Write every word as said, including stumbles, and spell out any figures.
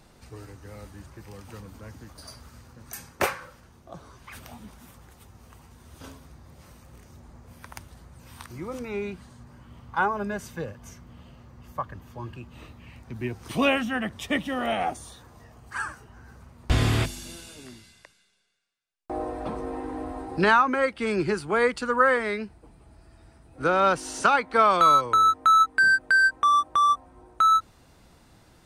Swear to God, these people are gonna back me. You and me, Island of Misfits. You fucking flunky. It'd be a pleasure to kick your ass. Now making his way to the ring, the Psycho.